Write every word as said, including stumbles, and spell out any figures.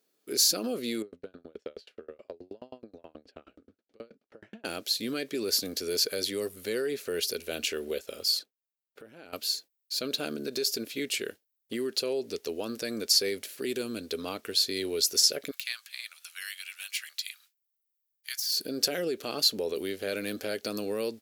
some of you have been with us for a long, long time, but perhaps you might be listening to this as your very first adventure with us. Perhaps, sometime in the distant future, you were told that the one thing that saved freedom and democracy was the second campaign of the Very Good Adventuring Team. It's entirely possible that we've had an impact on the world